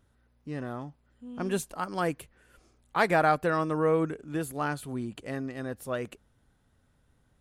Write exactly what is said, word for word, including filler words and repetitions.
You know, mm. I'm just, I'm like, I got out there on the road this last week, and, and it's like,